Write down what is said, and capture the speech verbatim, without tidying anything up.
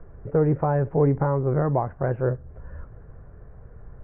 thirty-five, forty pounds of airbox pressure.